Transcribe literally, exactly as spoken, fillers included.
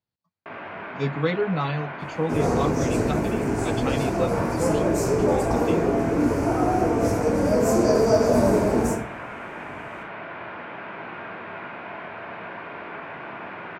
The Greater Nile Petroleum Operating Company, a Chinese-led consortium, controls the field.